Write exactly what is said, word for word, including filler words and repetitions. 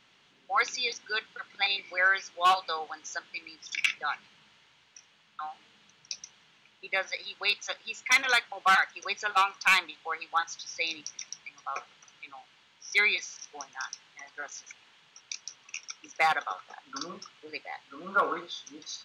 Morrissey is good for playing Where is Waldo when something needs to be done. You know? He does it. He waits. A, he's kind of like Mubarak. He waits a long time before he wants to say anything about, you know, serious going on and addresses it. He's bad about that. Domingo, really bad. Domingo, which which